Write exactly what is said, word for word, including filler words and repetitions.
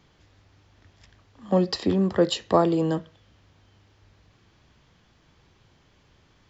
мультфильм про чиполлино